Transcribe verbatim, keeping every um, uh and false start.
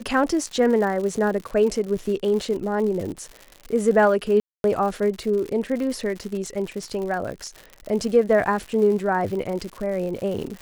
Countess Gemini was not acquainted with the ancient monuments. Isabel occasionally offered to introduce her to these interesting relics, and to give their afternoon drive an antiquarian aim.